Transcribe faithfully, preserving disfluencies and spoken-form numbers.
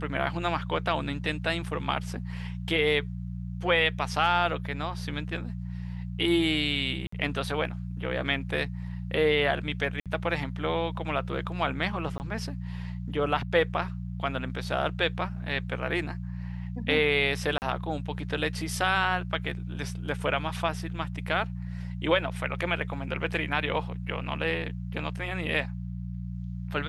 primera vez una mascota, uno intenta informarse qué puede pasar o qué no, ¿sí me entiendes? Y entonces, bueno, yo obviamente, eh, a mi perrita, por ejemplo, como la tuve como al mes o los dos meses, yo las pepas, cuando le empecé a dar pepas, eh, perrarina, Ujú. eh, se las daba con un poquito de leche y sal para que les, les fuera más fácil masticar. Y bueno, fue lo que me recomendó el veterinario. Ojo, yo no le, yo no tenía ni idea. Fue el